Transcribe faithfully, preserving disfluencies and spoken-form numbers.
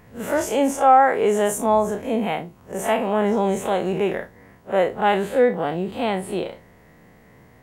The first instar is as small as a pinhead. The second one is only slightly bigger, but by the third one, you can see it.